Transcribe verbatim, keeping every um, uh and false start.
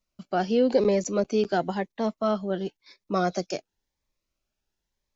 ފަހިޔުގެ މޭޒުމަތީގައި ބަހައްޓާފައި ހުރި މާތަކެއް